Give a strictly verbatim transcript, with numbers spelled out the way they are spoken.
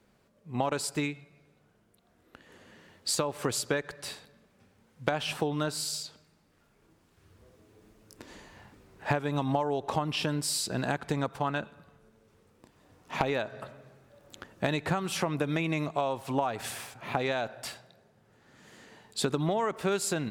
modesty, self-respect, bashfulness, having a moral conscience and acting upon it, haya. And it comes from the meaning of life, hayat. So the more a person